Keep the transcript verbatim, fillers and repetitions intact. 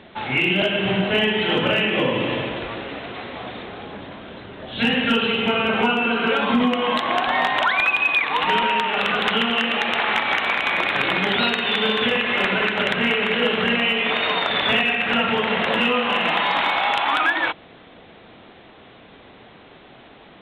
Il punteggio, prego. centocinquantaquattro a trentuno. Terza posizione.